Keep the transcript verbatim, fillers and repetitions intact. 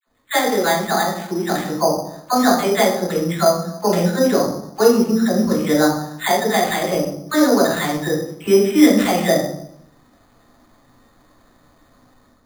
在给完小 S 数小时后，方小飞再次回应称：“我没喝酒，我已经很妥协了，孩子在台北，为了我的孩子，别屈人太甚。”